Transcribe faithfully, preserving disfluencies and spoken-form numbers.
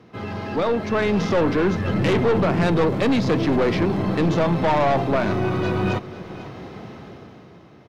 Well-trained soldiers able to handle any situation in some far-off land.